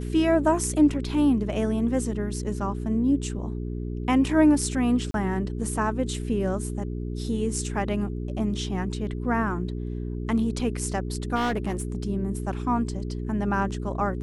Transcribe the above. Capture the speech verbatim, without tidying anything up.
Fear thus entertained of alien visitors is often mutual. Entering a strange land, the savage feels that he is treading enchanted ground, and he takes steps to guard against the demons that haunt it and the magical arts